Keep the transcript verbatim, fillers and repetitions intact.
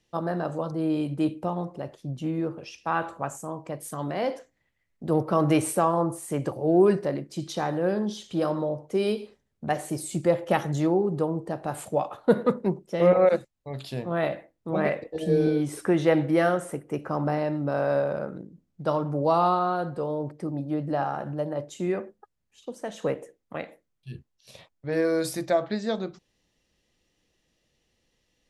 quand même avoir des, des pentes là, qui durent, je sais pas, trois cents, quatre cents mètres. Donc, en descente, c'est drôle, tu as les petits challenges. Puis en montée, bah, c'est super cardio, donc tu n'as pas froid. OK? Ouais, ouais, ok. Ouais, ouais. Euh, Puis ce que j'aime bien, c'est que tu es quand même euh, dans le bois, donc tu es au milieu de la, de la nature. Je trouve ça chouette. Ouais. ok. Mais euh, c'était un plaisir de